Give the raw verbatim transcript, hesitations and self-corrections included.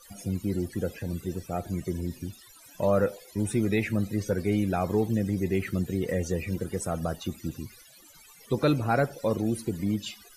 सिंह की रूसी रक्षा मंत्री के साथ मीटिंग हुई थी और रूसी विदेश मंत्री सर्गेई लावरोव ने भी विदेश मंत्री एस जयशंकर के साथ बातचीत की थी। तो कल भारत और रूस के बीच